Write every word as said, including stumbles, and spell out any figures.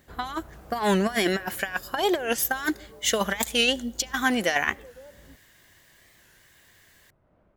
ها به عنوان مفرق‌های لرستان شهرتی جهانی دارند.